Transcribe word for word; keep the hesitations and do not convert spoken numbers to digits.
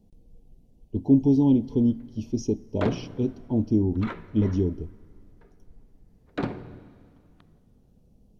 Le composant électronique qui fait cette tâche est, en théorie, la diode.